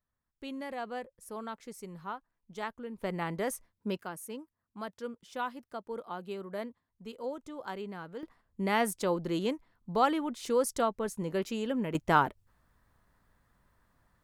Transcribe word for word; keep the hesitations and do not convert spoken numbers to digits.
பின்னர் அவர் Sonakshi Sinha, Jacqueline Fernandez, மிகா சிங் மற்றும் ஷாஹித் கபூர் ஆகியோருடன் தி ஓ டூ அரினாவில் நாஸ் சவுத்ரியின் பாலிவுட் ஷோஸ்டாப்பர்ஸ் நிகழ்ச்சியிலும் நடித்தார்.